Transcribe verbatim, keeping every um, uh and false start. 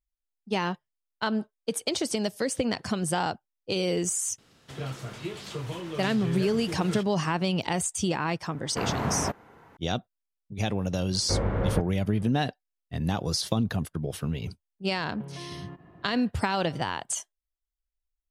Yeah. Um, it's interesting. The first thing that comes up is that I'm really comfortable having S T I conversations. Yep. We had one of those before we ever even met. And that was fun, comfortable for me. Yeah. I'm proud of that.